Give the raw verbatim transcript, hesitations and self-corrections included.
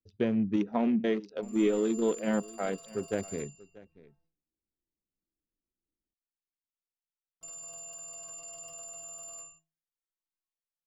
has been the home base of the illegal enterprise for decades.